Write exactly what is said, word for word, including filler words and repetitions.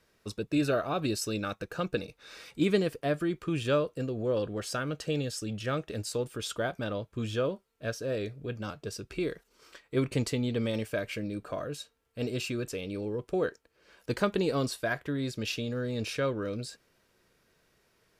but these are obviously not the company. Even if every Peugeot in the world were simultaneously junked and sold for scrap metal, Peugeot S A would not disappear. It would continue to manufacture new cars and issue its annual report. The company owns factories, machinery, and showrooms